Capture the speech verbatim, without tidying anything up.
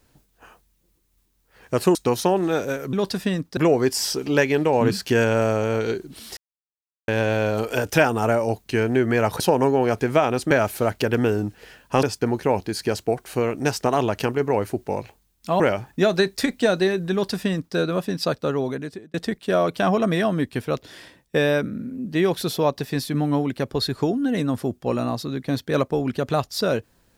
Jag tror Gustafsson eh, låter fint. Blåvitts legendarisk mm. eh, eh, tränare och eh, numera sa någon gång att det är världens med för akademin. Hans demokratiska sport, för nästan alla kan bli bra i fotboll. Ja, ja det tycker jag. Det, det låter fint. Det var fint sagt av Roger. Det, det tycker jag kan jag hålla med om mycket, för att eh, det är ju också så att det finns ju många olika positioner inom fotbollen. Alltså du kan spela på olika platser.